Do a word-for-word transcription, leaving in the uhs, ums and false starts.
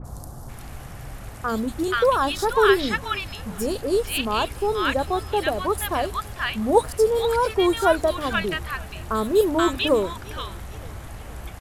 আমি কিন্তু আমি আশা কিন্তু করিনি আশা করিনি যে এই যে এই স্মার্টফোন স্মার্টফোন নিরাপত্তা নিরাপত্তা ব্যবস্থায় ব্যবস্থায় মুখ চিনে মুখ নেওয়ার চিনে নেওয়ার কৌশলটা থাকবে। কৌশলটা থাকবে। আমি মুগ্ধ। আমি মুগ্ধ।